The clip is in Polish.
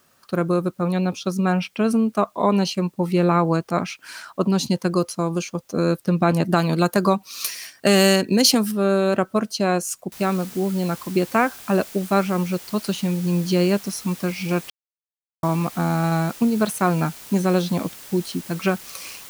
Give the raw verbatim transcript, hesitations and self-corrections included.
które były wypełnione przez mężczyzn, to one się powielały też odnośnie tego, co wyszło w tym badaniu. Dlatego my się w raporcie skupiamy głównie na kobietach, ale uważam, że to, co się w nim dzieje, to są też rzeczy uniwersalne, niezależnie od płci. Także